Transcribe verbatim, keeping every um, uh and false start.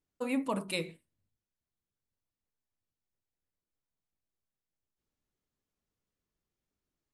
bien por qué.